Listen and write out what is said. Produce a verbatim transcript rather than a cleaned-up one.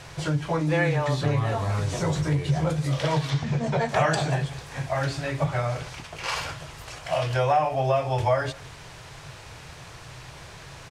twenty Very elevated. Arsenic, arsenic uh, uh, the allowable level of arsenic